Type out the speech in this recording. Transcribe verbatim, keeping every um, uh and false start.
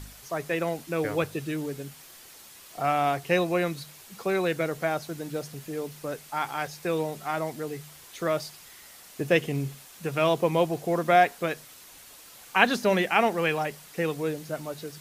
It's like they don't know yeah. what to do with him. Uh, Caleb Williams, clearly a better passer than Justin Fields, but I, I still don't, I don't really trust that they can develop a mobile quarterback. But I just don't, I don't really like Caleb Williams that much as,